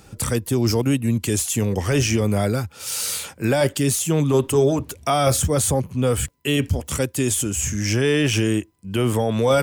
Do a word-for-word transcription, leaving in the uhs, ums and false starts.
traiter aujourd'hui d'une question régionale, la question de l'autoroute A soixante-neuf. Et pour traiter ce sujet, j'ai devant moi